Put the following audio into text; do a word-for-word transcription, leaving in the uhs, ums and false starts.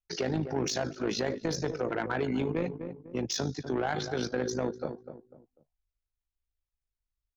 que han impulsat projectes de programari lliure i en són titulars dels drets d'autor.